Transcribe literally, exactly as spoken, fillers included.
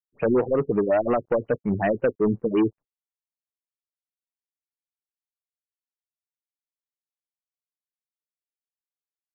حلو خالص وبيضيع لك وقتك من حياتك وانت ايه.